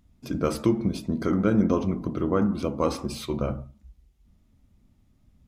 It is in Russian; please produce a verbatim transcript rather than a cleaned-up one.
и доступность никогда не должны подрывать безопасность Суда.